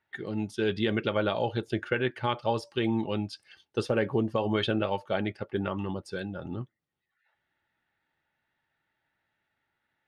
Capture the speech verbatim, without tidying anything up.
und äh, die ja mittlerweile auch jetzt eine Credit Card rausbringen und das war der Grund, warum ihr euch dann darauf geeinigt habt, den Namen nochmal zu ändern, ne?